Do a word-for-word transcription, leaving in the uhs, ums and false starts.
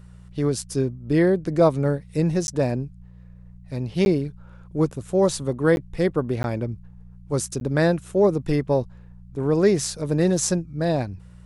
He was to beard the governor in his den, and he, with the force of a great paper behind him, was to demand for the people the release of an innocent man.